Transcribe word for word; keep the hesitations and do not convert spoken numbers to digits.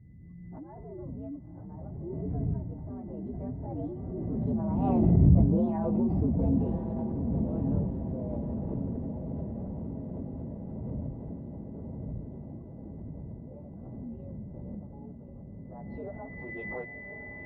Também há alguns surpreendentes.